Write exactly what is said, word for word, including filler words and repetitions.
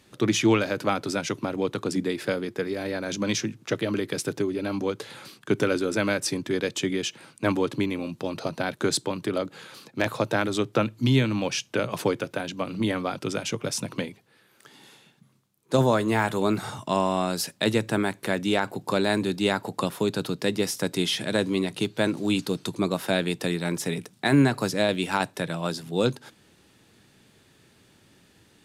Akkor is jól lehet változások már voltak az idei felvételi eljárásban is, hogy csak emlékeztető, ugye nem volt kötelező az emelt szintű érettség, és nem volt minimum ponthatár központilag meghatározottan. Mi jön most a folytatásban? Milyen változások lesznek még? Tavaly nyáron az egyetemekkel, diákokkal, leendő diákokkal folytatott egyeztetés eredményeképpen újítottuk meg a felvételi rendszerét. Ennek az elvi háttere az volt,